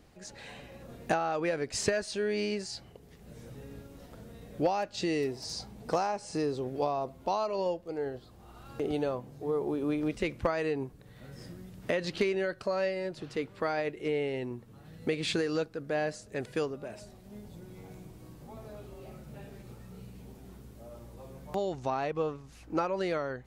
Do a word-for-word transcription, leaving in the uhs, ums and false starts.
Uh, we have accessories, watches, glasses, uh, bottle openers. You know, we're, we, we, we take pride in educating our clients. We take pride in making sure they look the best and feel the best. The whole vibe of not only our